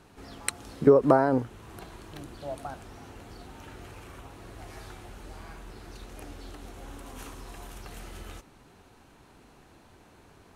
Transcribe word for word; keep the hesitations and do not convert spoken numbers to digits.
vô ban